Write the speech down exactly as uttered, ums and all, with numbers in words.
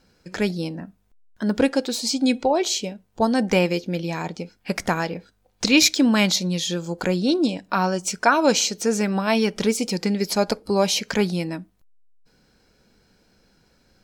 країни. А, наприклад, у сусідній Польщі понад дев'ять мільярдів гектарів. Трішки менше, ніж в Україні, але цікаво, що це займає тридцять один відсоток площі країни.